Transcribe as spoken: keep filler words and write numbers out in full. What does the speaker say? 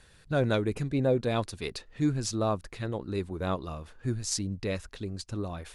No, no, there can be no doubt of it. Who has loved cannot live without love. Who has seen death clings to life.